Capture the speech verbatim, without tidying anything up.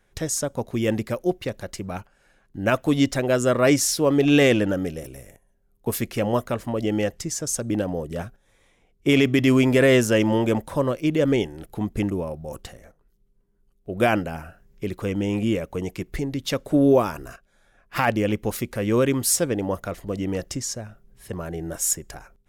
tesa kwa kuiandika upya katiba na kujitangaza rais wa milele na milele. Kufikia mwaka elfu moja mia tisa sabini na moja, ilibidi Uingereza imuunge mkono Idi Amin kumpindua Obote. Uganda ilikuwa imeingia kwenye kipindi cha kuuana hadi alipofika Yoweri Museveni mwaka elfu moja mia tisa themanini na sita.